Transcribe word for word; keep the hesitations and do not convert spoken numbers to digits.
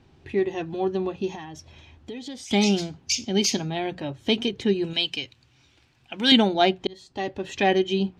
appear to have more than what he has. There's a saying, at least in America, fake it till you make it. I really don't like this type of strategy